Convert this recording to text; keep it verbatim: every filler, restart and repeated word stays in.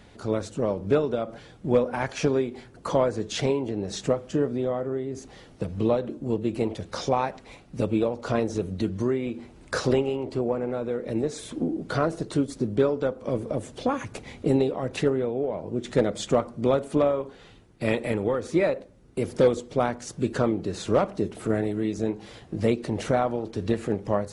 Cholesterol buildup will actually cause a change in the structure of the arteries. The blood will begin to clot. There'll be all kinds of debris clinging to one another, and this constitutes the buildup of, of plaque in the arterial wall, which can obstruct blood flow, and, and worse yet, if those plaques become disrupted for any reason, they can travel to different parts